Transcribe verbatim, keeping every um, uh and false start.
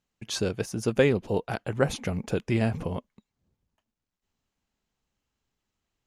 service is available at a restaurant at the airport.